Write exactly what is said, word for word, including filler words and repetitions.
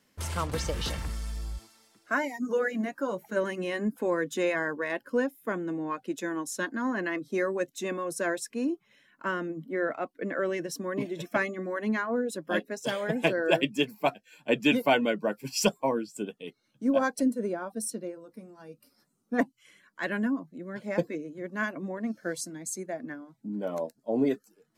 conversation. Hi, I'm Lori Nickel, filling in for J R Radcliffe from the Milwaukee Journal-Sentinel, and I'm here with Jim Owczarski. Um, you're up and early this morning. Did you find your morning hours or breakfast I, hours? Or I, I did. Find, I did you, find my breakfast hours today. You walked into the office today looking like, I don't know. You weren't happy. You're not a morning person. I see that now. No, only at